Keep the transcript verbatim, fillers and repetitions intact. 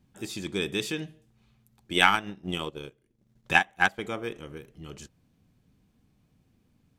she's a good addition. Beyond, you know, the that aspect of it, of it, you know, just